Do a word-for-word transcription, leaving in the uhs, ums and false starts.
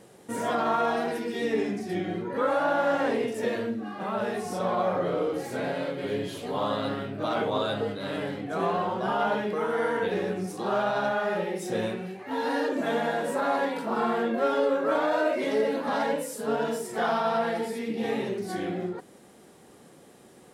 I begin to brighten, my sorrows vanish one by one, and all my burdens lighten. And as I climb the rugged heights, the skies begin to